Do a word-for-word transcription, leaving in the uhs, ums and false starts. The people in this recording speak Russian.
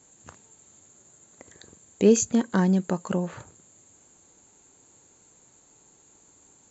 песня аня покров